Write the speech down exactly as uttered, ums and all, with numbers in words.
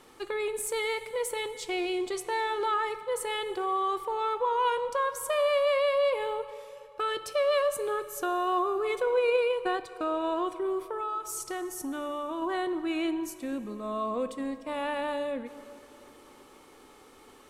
The green sickness and changes their likeness, and all for want of sail. But 'tis not so with we that go through frost and snow, and winds do blow to carry